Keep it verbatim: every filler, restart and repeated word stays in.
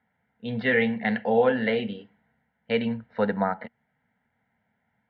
injuring an old lady heading for the market.